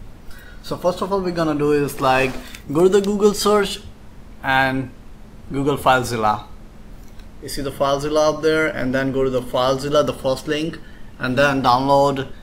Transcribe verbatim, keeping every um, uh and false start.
So first of all, we're gonna do is like go to the Google search and Google FileZilla. You see the FileZilla up there, and then go to the FileZilla, the first link, and then download